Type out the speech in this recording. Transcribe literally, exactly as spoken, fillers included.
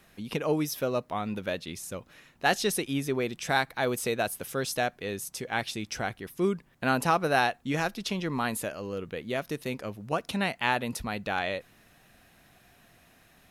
You can always fill up on the veggies. So that's just an easy way to track. I would say that's the first step, is to actually track your food. And on top of that, you have to change your mindset a little bit. You have to think of, what can I add into my diet